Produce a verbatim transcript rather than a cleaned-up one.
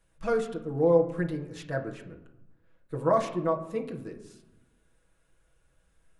Post at the royal printing establishment. Gavroche did not think of this.